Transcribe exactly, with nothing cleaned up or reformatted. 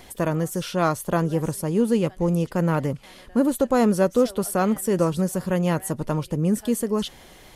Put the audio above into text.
стороны США, стран Евросоюза, Японии и Канады. Мы выступаем за то, что санкции должны сохраняться, потому что Минские соглашения